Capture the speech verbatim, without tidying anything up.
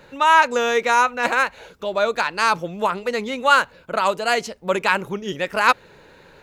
มากเลยครับนะฮะก็ไว้โอกาสหน้าผมหวังเป็นอย่างยิ่งว่าเราจะได้บริการคุณอีกนะครับ